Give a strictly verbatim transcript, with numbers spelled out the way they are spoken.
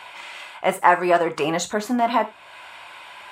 as every other Danish person that had